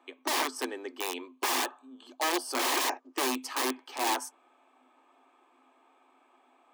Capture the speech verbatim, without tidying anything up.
person in the game, but also they typecast